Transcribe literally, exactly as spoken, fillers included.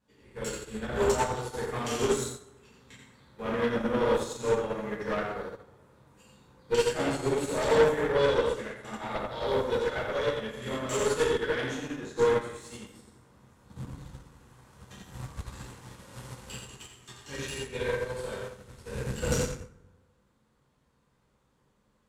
because you never want this to come loose when you're in the middle of snowballing your driveway. This comes loose, all of your oil is going to come out all over the driveway, and if you don't notice it, your engine is going to seize. Make sure you get it outside.